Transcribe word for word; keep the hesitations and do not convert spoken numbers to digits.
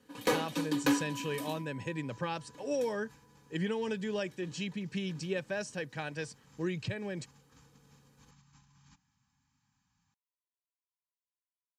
confidence essentially on them hitting the props. Or if you don't want to do like the G P P D F S type contest where you can win